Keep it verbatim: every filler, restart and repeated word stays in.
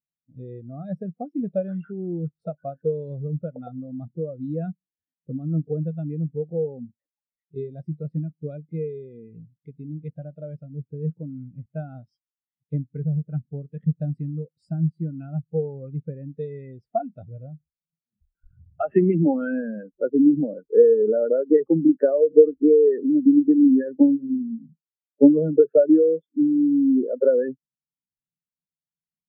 Eh, no ha de ser fácil estar en tus zapatos, don Fernando, más todavía tomando en cuenta también un poco eh, la situación actual que, que tienen que estar atravesando ustedes con estas empresas de transporte que están siendo sancionadas por diferentes faltas, ¿verdad? Así mismo es, así mismo es. Eh, la verdad que es complicado porque uno tiene que lidiar con, con los empresarios y a través